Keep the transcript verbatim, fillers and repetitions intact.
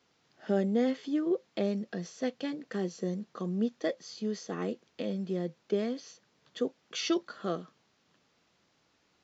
her nephew and a second cousin committed suicide and their deaths took shook her